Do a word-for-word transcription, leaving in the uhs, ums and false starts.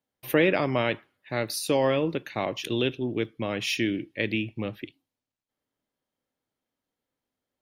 Afraid I might have soiled the couch a little with my shoe, Eddie Murphy.